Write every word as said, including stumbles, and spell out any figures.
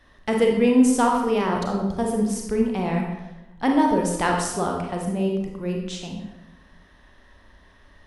As it rings softly out on the pleasant spring air, another stout slug has made the great chain.